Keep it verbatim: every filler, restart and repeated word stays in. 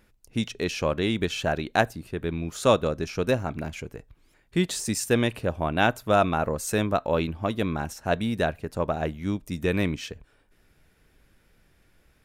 هیچ اشاره‌ای به شریعتی که به موسی داده شده هم نشده. هیچ سیستم کهانت و مراسم و آیین‌های مذهبی در کتاب ایوب دیده نمیشه.